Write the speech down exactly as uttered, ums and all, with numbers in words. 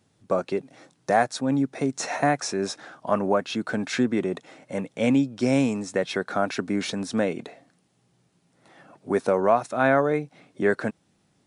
bucket, that's when you pay taxes on what you contributed and any gains that your contributions made. With a Roth I R A, your con-